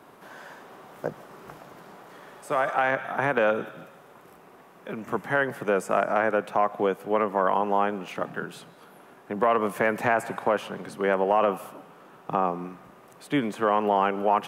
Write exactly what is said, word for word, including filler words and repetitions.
But so I, I, I had a, in preparing for this, I, I had a talk with one of our online instructors. He brought up a fantastic question, because we have a lot of um, students who are online watching